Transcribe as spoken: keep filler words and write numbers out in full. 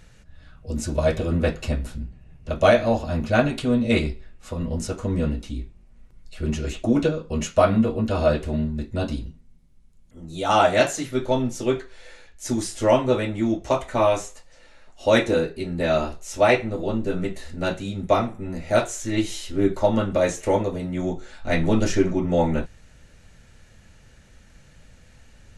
und zu weiteren Wettkämpfen. Dabei auch ein kleiner Q und A von unserer Community. Ich wünsche euch gute und spannende Unterhaltung mit Nadine. Ja, herzlich willkommen zurück zu Stronger Than You Podcast. Heute in der zweiten Runde mit Nadine Banken. Herzlich willkommen bei Stronger Than You. Einen wunderschönen guten Morgen.